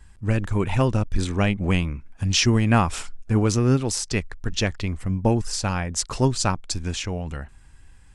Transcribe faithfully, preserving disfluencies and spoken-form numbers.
Redcoat held up his right wing, and sure enough, there was a little stick projecting from both sides close up to the shoulder.